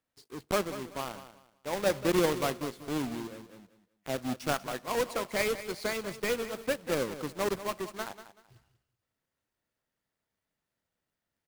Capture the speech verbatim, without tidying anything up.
It's, it's perfectly fine. Don't let videos like this fool you and, and have you trapped like, oh, it's okay, it's the same as dating a fit girl, because no, the fuck it's not.